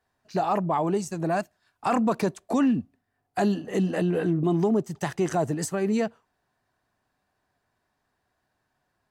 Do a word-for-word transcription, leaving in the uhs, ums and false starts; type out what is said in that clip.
لا أربعة وليس ثلاث، أربكت كل المنظومة التحقيقات الإسرائيلية